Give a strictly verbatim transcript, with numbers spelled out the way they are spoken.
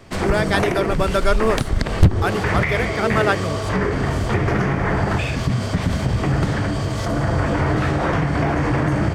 कुराकानी गर्न बन्द गर्नुहोस् अनि फर्केर काममा लाग्नुहोस्।